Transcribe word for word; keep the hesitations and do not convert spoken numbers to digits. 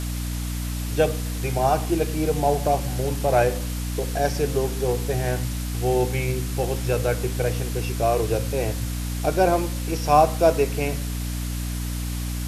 जब दिमाग की लकीर माउथ ऑफ मून पर आए तो ऐसे लोग जो होते हैं वो भी बहुत ज़्यादा डिप्रेशन का शिकार हो जाते हैं। अगर हम इस हाथ का देखें